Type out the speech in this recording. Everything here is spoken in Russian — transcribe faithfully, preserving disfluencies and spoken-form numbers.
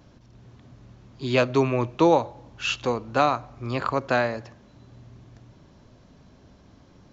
Я думаю то, что да, не хватает.